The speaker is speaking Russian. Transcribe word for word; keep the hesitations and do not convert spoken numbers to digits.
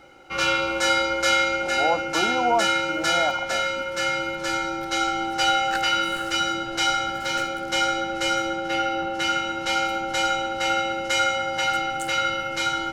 Вот было смеху.